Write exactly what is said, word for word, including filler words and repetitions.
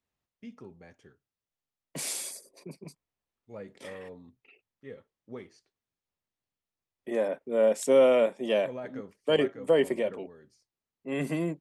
Fecal matter. Like, um, yeah, waste. Yeah, that's uh, yeah, For lack of for very lack of very uh, better forgettable. words. Hmm